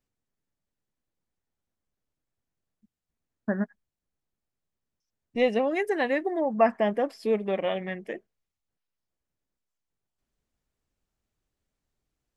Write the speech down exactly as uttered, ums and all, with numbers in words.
Bueno, sí, ese es un escenario como bastante absurdo realmente.